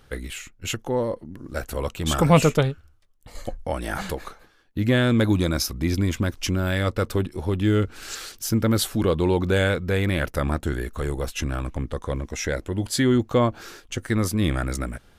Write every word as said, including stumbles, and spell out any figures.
meg is. És akkor lett valaki és más. És akkor mondtad, hogy... Anyátok. Igen, meg ugyanezt a Disney is megcsinálja, tehát hogy, hogy szerintem ez fura dolog, de, de én értem, hát ővék a jog, azt csinálnak, amit akarnak a saját produkciójukkal, csak én az nyilván ez nem